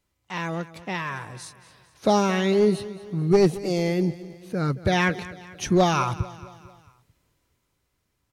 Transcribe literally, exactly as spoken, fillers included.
Our cast finds within the backdrop.